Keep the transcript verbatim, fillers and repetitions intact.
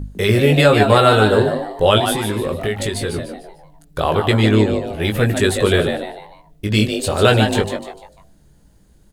Air India విమానాలలో పాలసీలు update చేశారు, కాబట్టి మీరు రీఫండ్ చేసుకోలేరు. ఇది చాలా నీచం.